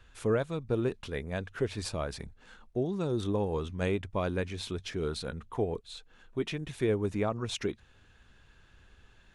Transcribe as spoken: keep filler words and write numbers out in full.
forever belittling and criticizing all those laws made by legislatures and courts which interfere with the unrestricted